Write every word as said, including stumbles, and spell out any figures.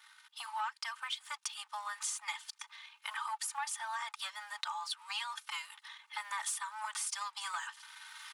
He walked over to the table and sniffed, in hopes Marcella had given the dolls real food and that some would still be left.